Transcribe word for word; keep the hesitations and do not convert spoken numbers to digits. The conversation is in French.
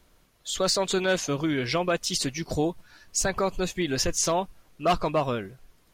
soixante-neuf rue Jean-Baptiste Ducrot, cinquante-neuf mille sept cents Marcq-en-Barœul